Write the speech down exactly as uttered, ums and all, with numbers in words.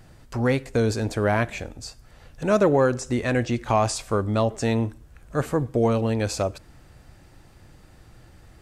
break those interactions. In other words, the energy costs for melting or for boiling a substance.